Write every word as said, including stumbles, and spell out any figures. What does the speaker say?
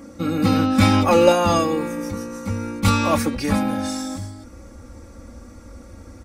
our love, our forgiveness.